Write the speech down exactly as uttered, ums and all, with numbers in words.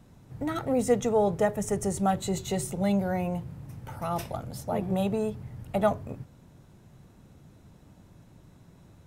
Not residual deficits as much as just lingering problems. Like mm-hmm. maybe I don't